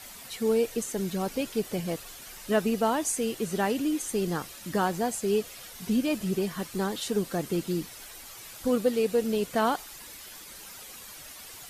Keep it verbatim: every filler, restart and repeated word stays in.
हुए इस समझौते के तहत रविवार से इजरायली सेना गाजा से धीरे धीरे हटना शुरू कर देगी। पूर्व लेबर नेता